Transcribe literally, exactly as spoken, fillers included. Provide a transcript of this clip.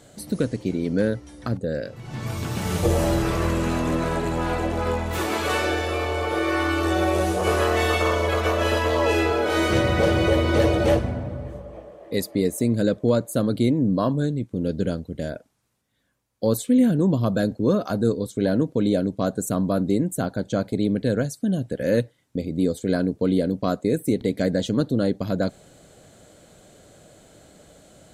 ස්තුගත කිරීම අද. S P S Sinhala පුවත් සමගින් මම නිපුණ දුරංකුට. ඕස්ට්‍රේලියානු මහ බැංකුව අද ඕස්ට්‍රේලියානු පොලි අනුපාත සම්බන්ධයෙන් සාකච්ඡා කිරීමට රැස්වන අතර මෙහිදී ඕස්ට්‍රේලියානු පොලි අනුපාතය සියයට එකයි දශම තුනයි පහ දක්වා